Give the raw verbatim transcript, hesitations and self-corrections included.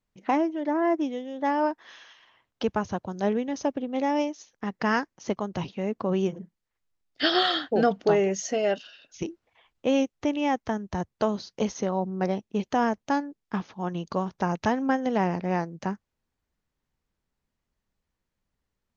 Dejaba de llorar y yo lloraba. ¿Qué pasa? Cuando él vino esa primera vez, acá se contagió de COVID. ¡Ah! No Justo, puede ser. sí. Eh, tenía tanta tos ese hombre y estaba tan afónico, estaba tan mal de la garganta.